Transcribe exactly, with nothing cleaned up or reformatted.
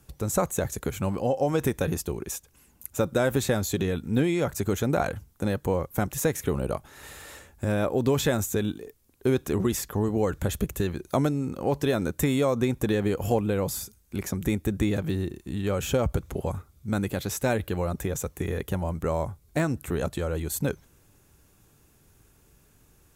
sats i aktiekursen om, om vi tittar historiskt. Så att därför känns ju det, nu är ju aktiekursen där, den är på femtiosex kronor idag. Eh, och då känns det ur ett risk-reward perspektiv, ja men återigen, T A det är inte det vi håller oss, liksom, det är inte det vi gör köpet på, men det kanske stärker våran tes att det kan vara en bra entry att göra just nu.